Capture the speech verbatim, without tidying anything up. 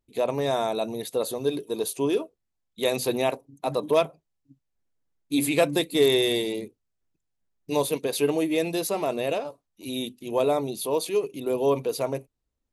dedicarme a la administración del, del estudio y a enseñar a tatuar. Y fíjate que nos empezó a ir muy bien de esa manera, y igual a mi socio, y luego empecé a meter